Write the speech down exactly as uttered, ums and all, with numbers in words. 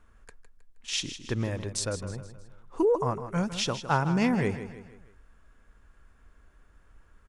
she demanded suddenly. "Who on earth shall I marry?"